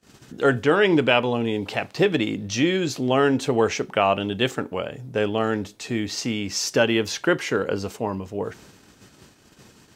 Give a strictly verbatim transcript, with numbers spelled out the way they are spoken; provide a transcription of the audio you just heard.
or during the Babylonian captivity, Jews learned to worship God in a different way. They learned to see study of Scripture as a form of worship.